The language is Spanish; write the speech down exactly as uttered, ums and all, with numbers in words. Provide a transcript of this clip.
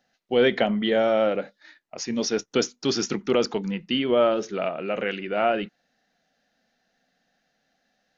puede cambiar, así no sé, tus, tus estructuras cognitivas, la, la realidad. Y